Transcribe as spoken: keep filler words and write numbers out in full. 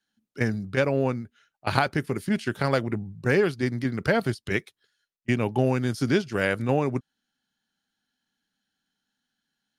and bet on a high pick for the future, kind of like what the Bears did in getting the Panthers pick, you know, going into this draft, knowing what